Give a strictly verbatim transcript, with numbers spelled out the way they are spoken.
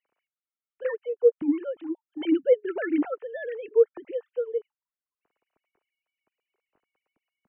ప్రతి పుట్టినరోజు నేను పెద్దవాడిని అవుతున్నానని గుర్తు చేస్తుంది.